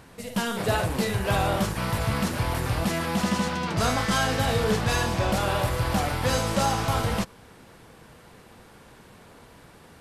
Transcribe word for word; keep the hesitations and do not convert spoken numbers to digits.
I'm just in love. Mama, I know you remember. I feel so